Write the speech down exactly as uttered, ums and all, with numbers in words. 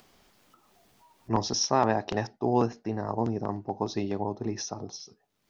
No se sabe a quién estuvo destinado ni tampoco si llegó a utilizarse.